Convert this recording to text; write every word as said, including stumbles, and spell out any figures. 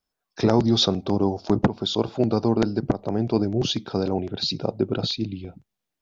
Claudio Santoro fue profesor fundador del departamento de música de la Universidad de Brasilia.